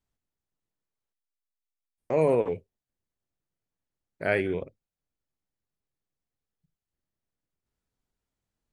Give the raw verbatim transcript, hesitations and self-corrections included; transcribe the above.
اه. ايوه.